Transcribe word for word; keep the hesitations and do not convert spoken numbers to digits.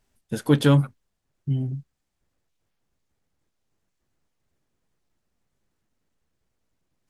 Te escucho. Mm.